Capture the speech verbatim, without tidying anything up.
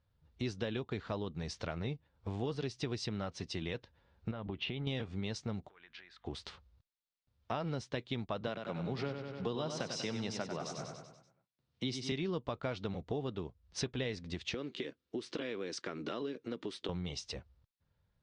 из далекой холодной страны в возрасте восемнадцати лет на обучение в местном колледже искусств. Анна с таким подарком мужа была совсем не согласна. Истерила по каждому поводу, цепляясь к девчонке, устраивая скандалы на пустом месте.